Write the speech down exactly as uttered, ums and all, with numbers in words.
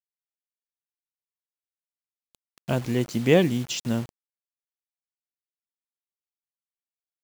а для тебя лично